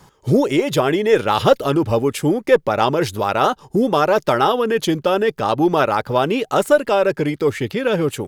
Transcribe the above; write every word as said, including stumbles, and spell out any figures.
હું એ જાણીને રાહત અનુભવું છું કે પરામર્શ દ્વારા હું મારા તણાવ અને ચિંતાને કાબૂમાં રાખવાની અસરકારક રીતો શીખી રહ્યો છું.